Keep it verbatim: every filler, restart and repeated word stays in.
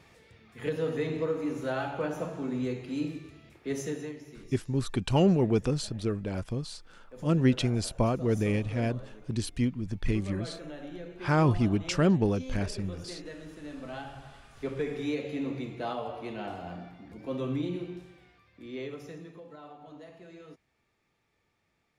Resolvi improvisar com essa polia aqui esse exercício. If Mousqueton were with us, observed Athos, on reaching the spot where they had had a dispute with the paviors, how he would tremble at passing this. Eu peguei aqui no quintal, aqui na, no condomínio, e aí vocês me cobravam quando é que eu ia usar.